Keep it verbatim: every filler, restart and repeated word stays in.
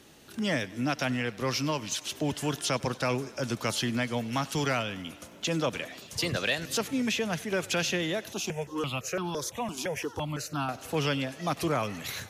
Nie, Nataniel Brożnowicz, współtwórca portalu edukacyjnego Maturalni. Dzień dobry. Dzień dobry. Cofnijmy się na chwilę w czasie. Jak to się w ogóle zaczęło? Skąd wziął się pomysł na tworzenie maturalnych?